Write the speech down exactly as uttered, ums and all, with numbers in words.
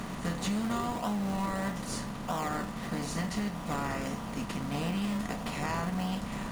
The Juno Awards are presented by the Canadian Academy